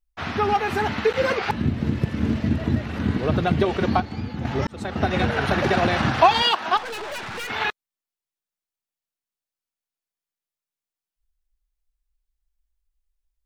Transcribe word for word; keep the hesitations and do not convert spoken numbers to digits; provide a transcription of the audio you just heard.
Keluar dari sana, tinggi lagi. Bola tendang jauh ke depan. Belum selesai pertandingan, bisa dikejar oleh... Oh! Apa yang